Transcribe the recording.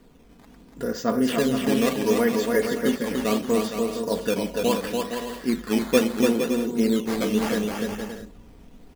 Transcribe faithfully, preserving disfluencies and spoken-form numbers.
The submission should not provide specific examples of the report if referred to in submission.